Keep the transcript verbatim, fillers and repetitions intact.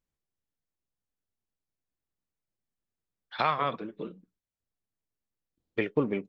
हाँ हाँ बिल्कुल। बिल्कुल बिल्कुल।